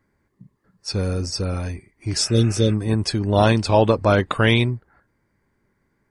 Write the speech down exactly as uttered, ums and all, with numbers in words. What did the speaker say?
It says uh, he slings them into lines hauled up by a crane.